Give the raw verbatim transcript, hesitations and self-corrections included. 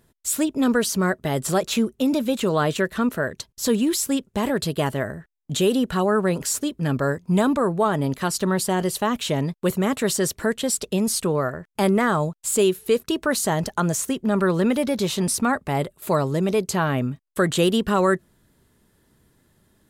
Sleep Number Smart Beds let you individualize your comfort, so you sleep better together. J D Power ranks Sleep Number number one in customer satisfaction with mattresses purchased in-store. And now, save fifty percent on the Sleep Number Limited Edition Smart Bed for a limited time. For J D Power